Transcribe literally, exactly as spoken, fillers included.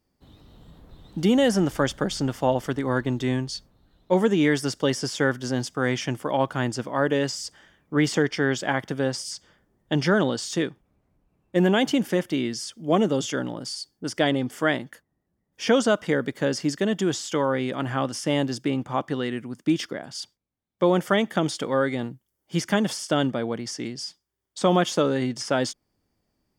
Dina isn't the first person to fall for the Oregon Dunes. Over the years, this place has served as inspiration for all kinds of artists, researchers, activists, and journalists too. In the nineteen fifties, one of those journalists, this guy named Frank, shows up here because he's going to do a story on how the sand is being populated with beach grass. But when Frank comes to Oregon, he's kind of stunned by what he sees. So much so that he decides